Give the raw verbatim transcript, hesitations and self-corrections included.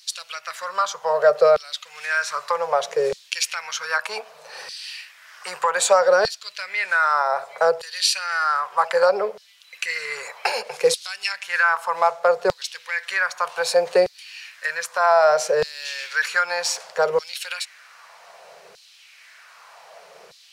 esta plataforma, supongo que a todas las comunidades autónomas que, que estamos hoy aquí. Y por eso agradezco también a, a Teresa Baquedano que, que España quiera formar parte o que este puede, quiera estar presente en estas eh, regiones carboníferas.